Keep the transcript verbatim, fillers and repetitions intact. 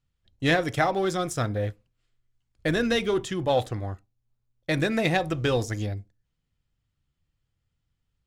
You have the Cowboys on Sunday, and then they go to Baltimore, and then they have the Bills again.